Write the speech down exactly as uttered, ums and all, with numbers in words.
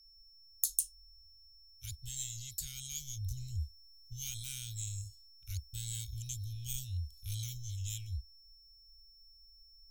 Àpẹẹrẹ ìyíká aláwọ̀ búlù wà láàárín àpẹẹrẹ onígun márùn-ún aláwọ̀ yẹ́lò.